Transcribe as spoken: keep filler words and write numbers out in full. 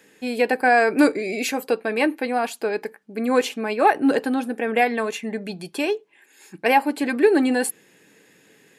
И я такая, ну, еще в тот момент поняла, что это как бы не очень мое. Ну, это нужно прям реально очень любить детей. А я хоть и люблю, но не настолько.